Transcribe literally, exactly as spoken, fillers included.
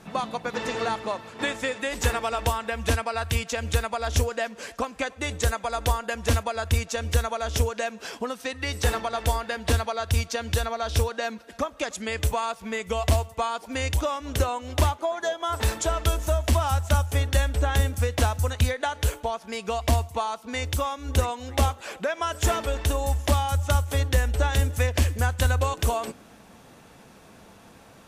Back up everything lock up. This is the general bond them, general teach them, general show them. Come get the general bond them, general teach them, general show them. Wanna see the general bond them, general teach them, general show them. Come catch me, pass me, go up, pass me, come down. Back out them a travel so fast, I feed them time fit up. Wanna hear that? Pass me, go up, pass me, come down. Back them a travel too fast, I feed them time fit. Me I tell about come.